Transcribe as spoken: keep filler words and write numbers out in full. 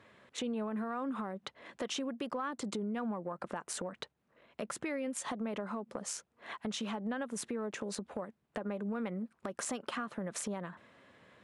She knew in her own heart that she would be glad to do no more work of that sort. Experience had made her hopeless, and she had none of the spiritual support that made women like Saint Catherine of Siena.